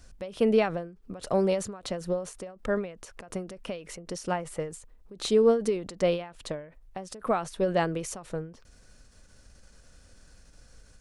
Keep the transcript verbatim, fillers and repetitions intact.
Bake in the oven, but only as much as will still permit cutting the cakes into slices, which you will do the day after, as the crust will then be softened.